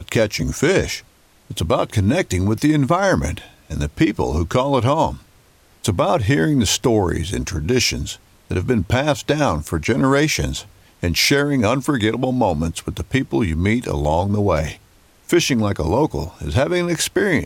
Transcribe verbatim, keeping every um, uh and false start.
catching fish. It's about connecting with the environment and the people who call it home. It's about hearing the stories and traditions that have been passed down for generations and sharing unforgettable moments with the people you meet along the way. Fishing like a local is having an experience